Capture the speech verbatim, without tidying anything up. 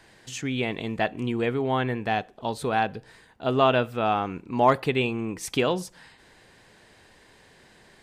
industry and, and that knew everyone and that also had a lot of um, marketing skills.